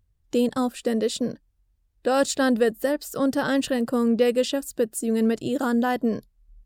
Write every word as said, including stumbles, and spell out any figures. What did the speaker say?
Den Aufständischen. Deutschland wird selbst unter Einschränkungen der Geschäftsbeziehungen mit Iran leiden.